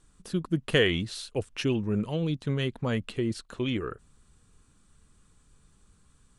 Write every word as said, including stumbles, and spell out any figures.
I took the case of children only to make my case clearer.